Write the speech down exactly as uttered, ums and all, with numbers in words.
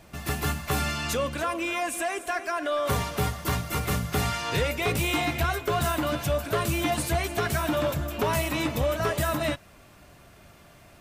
চোখ রাঙিয়ে সেই তাকানো, রেগে গিয়ে গাল ফোলানো, চোখ রাঙিয়ে সেই তাকানো, মায়েরই ভোলা যাবে।